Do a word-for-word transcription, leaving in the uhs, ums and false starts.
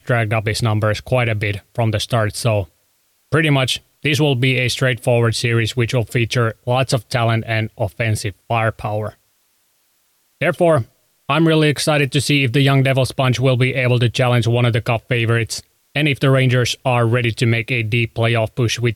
dragged up his numbers quite a bit from the start. So pretty much this will be a straightforward series which will feature lots of talent and offensive firepower. Therefore, I'm really excited to see if the Young Devils bunch will be able to challenge one of the cup favorites, and if the Rangers are ready to make a deep playoff push with